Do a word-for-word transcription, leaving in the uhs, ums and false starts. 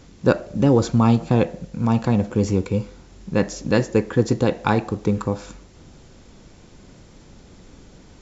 that that was my kind my kind of crazy, okay, that's that's the crazy type I could think of.